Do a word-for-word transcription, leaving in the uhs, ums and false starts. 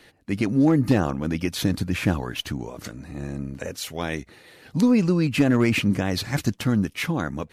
They get worn down when they get sent to the showers too often, and that's why Louie Louie generation guys have to turn the charm up